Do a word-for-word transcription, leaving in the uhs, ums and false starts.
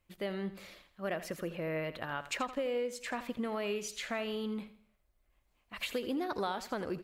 them. What else have we heard? Uh, choppers, traffic noise, train. Actually, in that last one that we